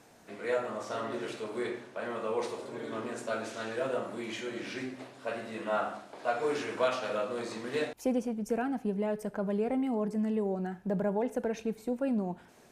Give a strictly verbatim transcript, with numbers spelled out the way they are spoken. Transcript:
Приятно на самом деле, что вы, помимо того, что в трудный момент стали с нами рядом, вы еще и жить хотите на такой же вашей родной земле. Все десять ветеранов являются кавалерами ордена Леона. Добровольцы прошли всю войну.